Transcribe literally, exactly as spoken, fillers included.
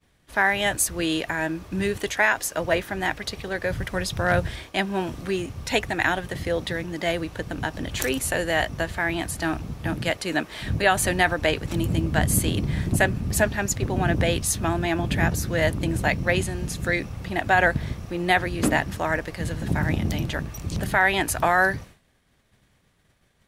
fire ants, we um, move the traps away from that particular gopher tortoise burrow, and when we take them out of the field during the day, we put them up in a tree so that the fire ants don't don't get to them. We also never bait with anything but seed. Some sometimes people want to bait small mammal traps with things like raisins, fruit, peanut butter. We never use that in Florida because of the fire ant danger. The fire ants are